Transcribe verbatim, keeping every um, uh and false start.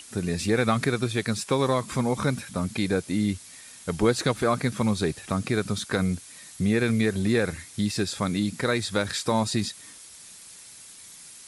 te lees. Here, dankie dat ons weer kan stil raak vanoggend. Dankie dat U 'n boodskap vir elkeen van ons het. Dankie dat ons kan meer en meer leer, Jesus, van U kruiswegstasies.